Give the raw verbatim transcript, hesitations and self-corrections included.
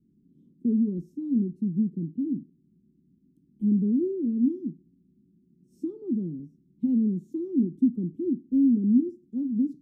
for your assignment to be complete. And believe it or not, some of us have an assignment to complete in the midst of this